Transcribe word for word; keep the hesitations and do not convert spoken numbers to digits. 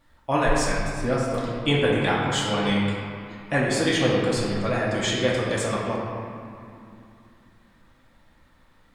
Alexet. Sziasztok! Én pedig Ákos volnék. Először is nagyon köszönjük a lehetőséget, hogy ezen a plat...